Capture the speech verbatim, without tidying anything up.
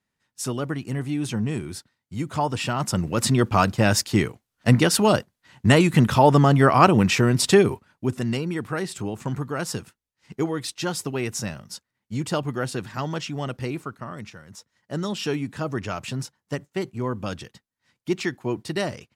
Celebrity interviews or news, you call the shots on what's in your podcast queue. And guess what? Now you can call them on your auto insurance too with the Name Your Price tool from Progressive. It works just the way it sounds. You tell Progressive how much you want to pay for car insurance, and they'll show you coverage options that fit your budget. Get your quote today